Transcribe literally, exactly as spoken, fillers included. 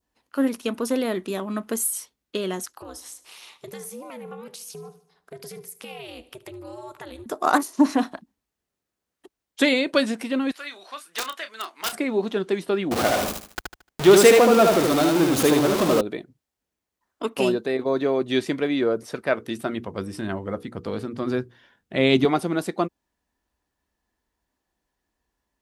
Con el tiempo se le olvida a uno, pues, eh, las cosas. Entonces sí, me anima muchísimo. ¿Pero tú sientes que que tengo talento? Sí, pues es que yo no he visto dibujos. Yo no te, no, más que dibujos, yo no te he visto dibujar. Yo sé cuando las personas les gusta dibujar cuando las ven. Como yo Okey. te digo, yo, yo siempre he vivido cerca de artistas, mi papá es diseñador gráfico, todo eso, entonces eh, yo más o menos sé cuándo